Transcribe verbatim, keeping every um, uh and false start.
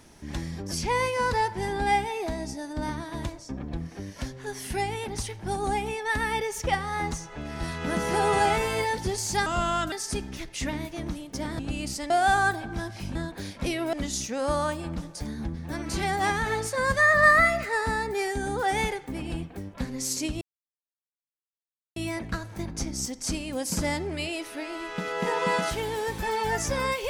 Tangled up in layers of lies, afraid to strip away my disguise. But the weight of dishonesty kept dragging me down. Peace and burning my fear, even destroying the town. Until I saw the light, I knew where to be. Honesty and authenticity would set me free. The truth is